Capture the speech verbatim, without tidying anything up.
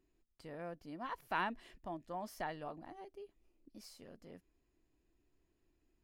de ma femme pendant sa longue maladie, Monsieur de...